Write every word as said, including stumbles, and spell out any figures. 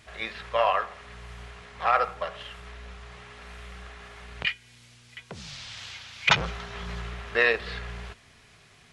is called Bharatvarsh. This